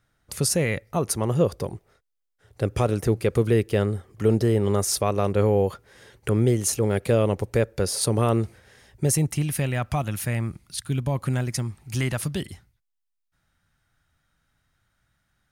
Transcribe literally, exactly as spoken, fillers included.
att få se allt som man har hört om. Den paddeltokiga publiken, blondinernas svallande hår, de milslånga köerna på Peppes som han med sin tillfälliga paddelfame skulle bara kunna liksom glida förbi.